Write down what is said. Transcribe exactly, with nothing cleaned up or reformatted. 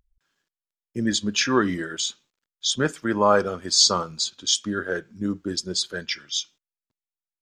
In his mature years, Smith relied on his sons to spearhead new business ventures.